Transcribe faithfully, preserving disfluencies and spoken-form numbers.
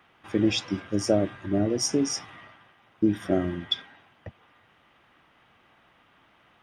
Finished the hazard analysis, he frowned.